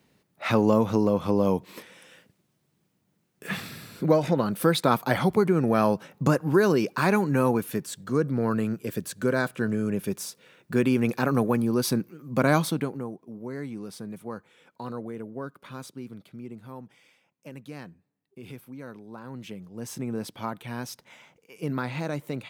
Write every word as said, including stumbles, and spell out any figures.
Hello, hello, hello. Well, hold on. First off, I hope we're doing well, but really, I don't know if it's good morning, if it's good afternoon, if it's good evening. I don't know when you listen, but I also don't know where you listen, if we're on our way to work, possibly even commuting home. And again, if we are lounging, listening to this podcast, in my head, I think